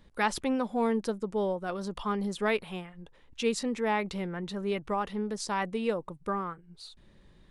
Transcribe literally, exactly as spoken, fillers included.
Grasping the horns of the bull that was upon his right hand, Jason dragged him until he had brought him beside the yoke of bronze.